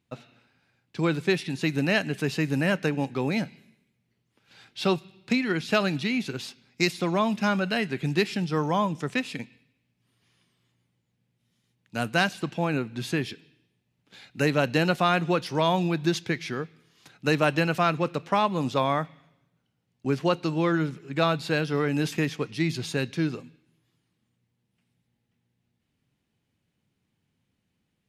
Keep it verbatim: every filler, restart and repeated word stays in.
to where the fish can see the net, and if they see the net, they won't go in. So Peter is telling Jesus, it's the wrong time of day. The conditions are wrong for fishing. Now, that's the point of decision. They've identified what's wrong with this picture. They've identified what the problems are with what the Word of God says, or in this case, what Jesus said to them.